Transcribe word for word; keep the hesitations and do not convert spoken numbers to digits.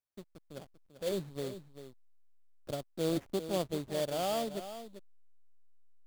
Três vezes. Pra eu escuto uma vez geral.